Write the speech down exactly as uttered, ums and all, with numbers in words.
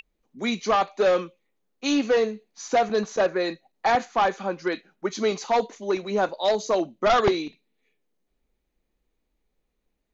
we dropped them even seven and seven at five hundred, which means hopefully we have also buried